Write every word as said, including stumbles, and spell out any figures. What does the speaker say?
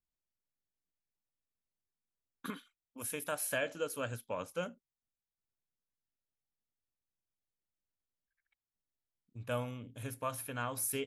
Você está certo da sua resposta? Então, resposta final C,